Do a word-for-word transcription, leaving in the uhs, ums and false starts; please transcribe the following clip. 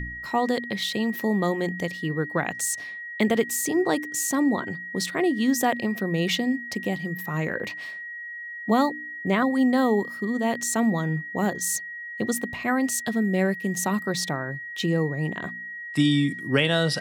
called it a shameful moment that he regrets, and that it seemed like someone was trying to use that information to get him fired. Well, now we know who that someone was. It was the parents of American soccer star Gio Reyna. The Reynas